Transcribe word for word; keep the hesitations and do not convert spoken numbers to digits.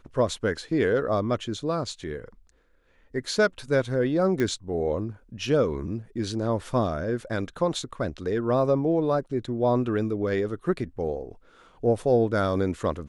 The prospects here are much as last year, except that her youngest born, Joan, is now five, and consequently rather more likely to wander in the way of a cricket ball, or fall down in front of